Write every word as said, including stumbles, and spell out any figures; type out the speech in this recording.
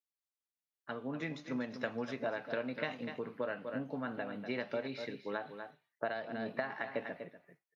Alguns instruments de música electrònica incorporen un comandament giratori circular per a imitar aquest efecte.